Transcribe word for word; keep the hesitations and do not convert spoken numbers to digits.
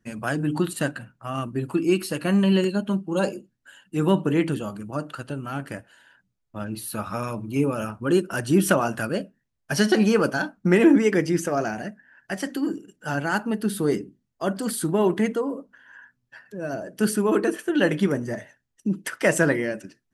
ए, भाई बिल्कुल सेकंड, हाँ बिल्कुल एक सेकंड नहीं लगेगा, तुम पूरा इवोपरेट हो जाओगे, बहुत खतरनाक है। भाई साहब ये वाला बड़ी एक अजीब सवाल था बे। अच्छा चल ये बता, मेरे में भी एक अजीब सवाल आ रहा है। अच्छा तू अ, रात में तू सोए और तू सुबह उठे तो अ, तू सुबह उठे तो तू लड़की बन जाए तो कैसा लगेगा तुझे?